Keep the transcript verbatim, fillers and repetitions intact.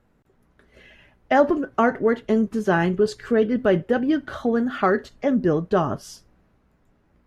Album artwork and design was created by W. Cullen Hart and Bill Doss.